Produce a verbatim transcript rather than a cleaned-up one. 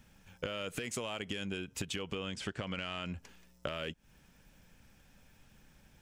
Uh, thanks a lot again to, to Jill Billings for coming on. Uh,